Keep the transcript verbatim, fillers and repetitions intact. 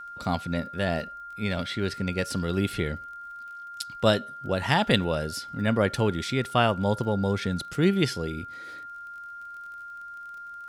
confident that, you know, she was going to get some relief here. But what happened was, remember I told you, she had filed multiple motions previously